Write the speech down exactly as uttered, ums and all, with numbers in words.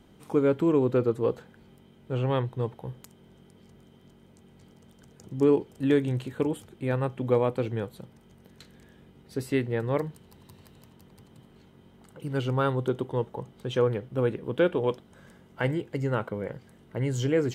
клавиатуры вот этот вот. Нажимаем кнопку. Был легенький хруст, и она туговато жмется. Соседняя норм. И нажимаем вот эту кнопку. Сначала нет, давайте вот эту вот. Они одинаковые. Они с железочкой.